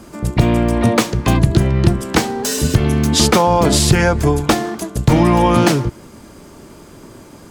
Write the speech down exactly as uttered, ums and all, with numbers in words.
Står og ser på guldrøde